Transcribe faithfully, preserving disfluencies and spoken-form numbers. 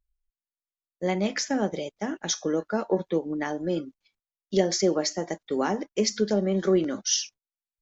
L'annex de la dreta es col·loca ortogonalment i el seu estat actual és totalment ruïnós.